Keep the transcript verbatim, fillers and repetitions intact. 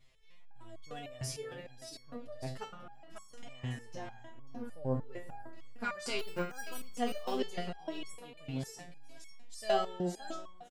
uh, joining us here as a couple, and uh, we'll move forward with our conversation. But first, let me tell you all the different ways that you can listen. So,